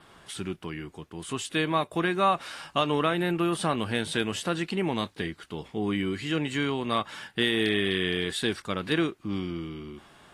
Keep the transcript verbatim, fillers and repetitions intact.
するということ、そしてまあこれがあの来年度予算の編成の下敷きにもなっていくという非常に重要な、えー、政府から出る